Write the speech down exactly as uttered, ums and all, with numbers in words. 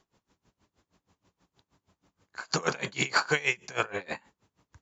Кто такие хейтеры?